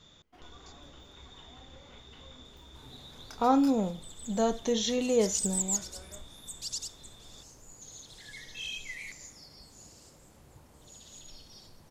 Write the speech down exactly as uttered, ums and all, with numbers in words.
А ну, да ты железная.